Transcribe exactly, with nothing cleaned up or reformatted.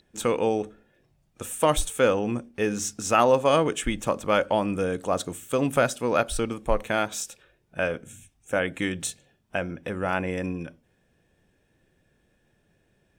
Total, the first film is Zalava, which we talked about on the Glasgow Film Festival episode of the podcast. Uh, very good um, Iranian